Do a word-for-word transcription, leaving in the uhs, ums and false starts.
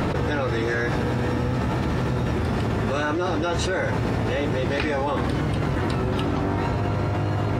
penalty here. But I'm not, I'm not sure. Maybe, maybe I won't.